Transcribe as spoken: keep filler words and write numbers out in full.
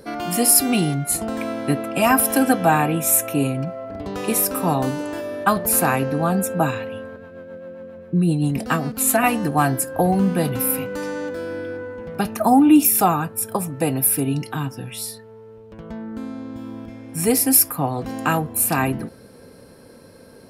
This means that after the body, skin is called outside one's body, meaning outside one's own benefit, but only thoughts of benefiting others. This is called outside.